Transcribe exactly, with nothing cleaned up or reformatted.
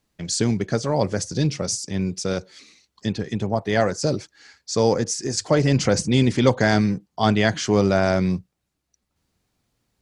soon, because they're all vested interests into into into what they are itself. So it's it's quite interesting. Even if you look um on the actual um